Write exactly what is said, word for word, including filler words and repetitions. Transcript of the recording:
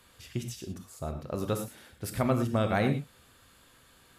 richtig interessant. Also das, das kann man sich mal rein